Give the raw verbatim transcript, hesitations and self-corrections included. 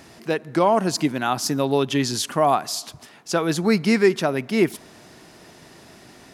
that God has given us in the Lord Jesus Christ. So as we give each other gifts,